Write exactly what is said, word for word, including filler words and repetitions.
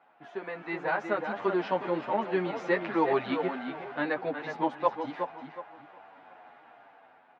Semaine des As, un titre de champion de France deux mille sept, l'Euroleague, un accomplissement sportif.